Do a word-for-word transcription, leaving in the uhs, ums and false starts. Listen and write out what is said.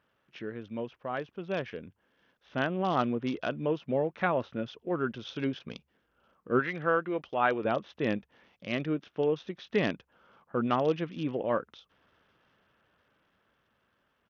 his most prized possession, San Lan, with the utmost moral callousness, ordered to seduce me, urging her to apply without stint, and to its fullest extent, her knowledge of evil arts.